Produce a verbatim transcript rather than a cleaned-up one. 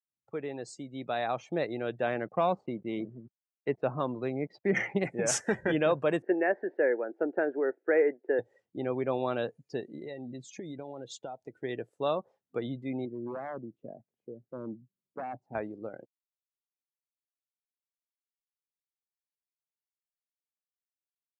put in a C D by Al Schmitt, you know, a Diana Krall C D. Mm-hmm. It's a humbling experience, yeah. you know, but it's a necessary one. Sometimes we're afraid to, you know, we don't want to, to, and it's true, you don't want to stop the creative flow, but you do need a reality check to affirm that's how you learn.